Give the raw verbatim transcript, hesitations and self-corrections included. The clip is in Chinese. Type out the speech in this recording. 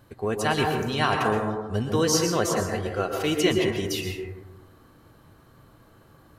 美国加利福尼亚州门多西诺县的一个非建制地区。